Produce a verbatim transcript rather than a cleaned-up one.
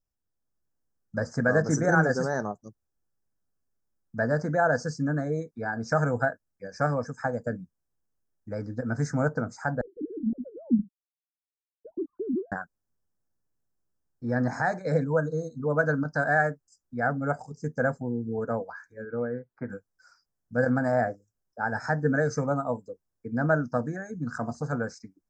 بس اه بدات بس بيه ده على من اساس، زمان اعتقد. بدات بيه على اساس ان انا ايه يعني شهر وهقل، يعني شهر واشوف حاجه تانية، لان ما فيش مرتب، ما فيش حد يعني. يعني حاجه إيه اللي هو الايه اللي هو بدل ما انت قاعد يا عم روح خد ستة آلاف وروح، يعني اللي هو ايه كده، بدل ما انا قاعد على حد ما الاقي شغلانه افضل. انما الطبيعي من خمستاشر ل عشرين.